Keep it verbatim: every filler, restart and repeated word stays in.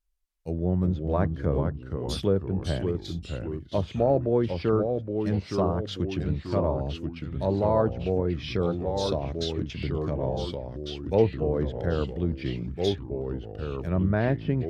A woman's black coat, slip and panties, a small boy's shirt and socks which have been cut off, a large boy's shirt and socks which have been cut off, both boys' pair of blue jeans, and a matching